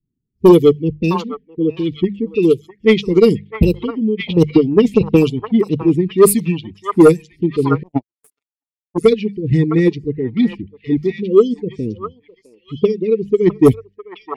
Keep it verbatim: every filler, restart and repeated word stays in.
Você levou para uma página, colocou um pixel e falou: Ei, Instagram, para todo mundo que bateu nessa página aqui, apresente esse vídeo, que é sintoma. O cara digitou remédio para calvície, ele foi para uma outra página. Então agora você vai ter